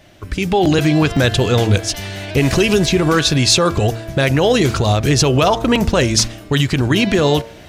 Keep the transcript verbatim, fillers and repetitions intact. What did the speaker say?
for people living with mental illness. In Cleveland's University Circle, Magnolia Club is a welcoming place where you can rebuild